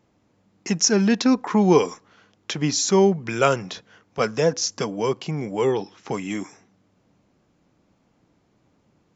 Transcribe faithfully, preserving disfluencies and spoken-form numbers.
It's a little cruel to be so blunt, but that's the working world for you.